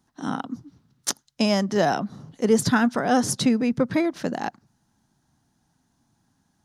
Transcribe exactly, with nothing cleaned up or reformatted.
Um, and uh, it is time for us to be prepared for that.